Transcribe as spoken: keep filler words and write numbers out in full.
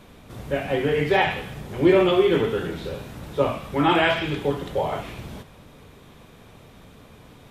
Exactly. And we don't know either what they're going to say. So we're not asking the court to quash.